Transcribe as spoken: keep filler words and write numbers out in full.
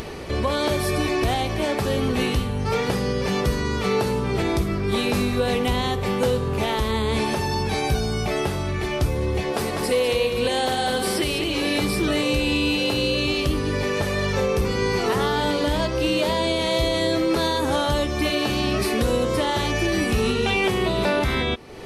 Was to pack up and leave. You are not the kind to take love seriously. How lucky I am, my heart takes no time to leave.